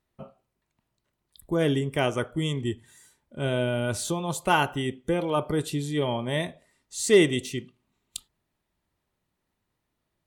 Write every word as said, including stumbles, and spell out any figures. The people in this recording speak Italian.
Quelli in casa quindi eh, sono stati, per la precisione, sedici.